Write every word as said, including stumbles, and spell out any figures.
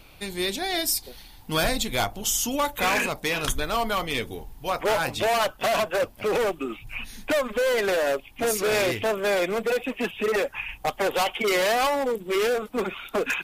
cerveja é esse. Não é, Edgar? Por sua causa apenas, não é não, meu amigo? Boa tarde. Boa, boa tarde a todos. Também, Léo, também, também. Não deixa de ser. Apesar que é o mês dos,